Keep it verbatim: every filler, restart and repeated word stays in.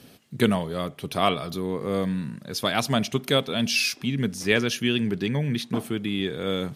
Genau, ja, total. Also ähm, es war erstmal in Stuttgart ein Spiel mit sehr, sehr schwierigen Bedingungen, nicht nur für die, äh,